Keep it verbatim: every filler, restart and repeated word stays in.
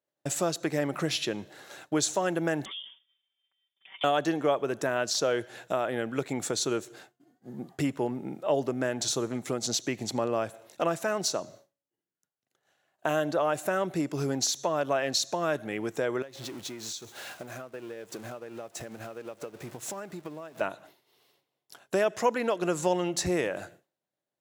I first became a Christian was find a mentor. Uh, I didn't grow up with a dad, so uh, you know, looking for sort of people, older men to sort of influence and speak into my life. And I found some. And I found people who inspired, like inspired me with their relationship with Jesus and how they lived and how they loved him and how they loved other people. Find people like that. They are probably not going to volunteer